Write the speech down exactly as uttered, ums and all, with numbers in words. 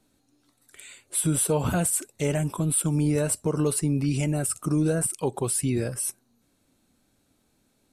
Sus hojas eran consumidas por los indígenas crudas o cocidas.